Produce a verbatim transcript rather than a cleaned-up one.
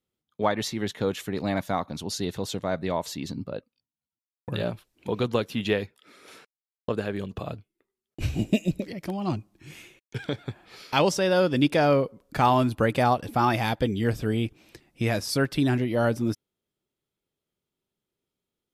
wide receivers coach for the Atlanta Falcons. We'll see if he'll survive the offseason, but yeah. Well, good luck, T J. Love to have you on the pod. Yeah, come on on. I will say, though, the Nico Collins breakout, it finally happened year three. He has thirteen hundred yards in the